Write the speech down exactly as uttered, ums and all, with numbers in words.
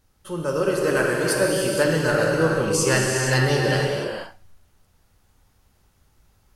Fundadores de la revista digital de narrativa policial La Negra.